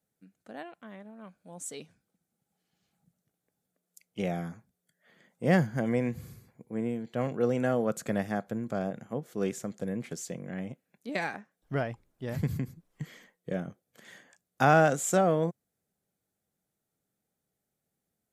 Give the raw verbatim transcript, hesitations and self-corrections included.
But I don't, I don't know. We'll see. Yeah. Yeah, I mean, we don't really know what's going to happen, but hopefully something interesting, right? Yeah. Right, yeah. Yeah. Uh, so...